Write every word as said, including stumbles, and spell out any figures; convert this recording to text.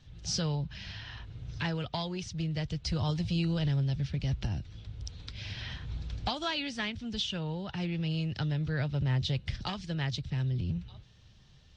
So I will always be indebted to all of you, and I will never forget that. Although I resigned from the show, I remain a member of a magic of the Magic family.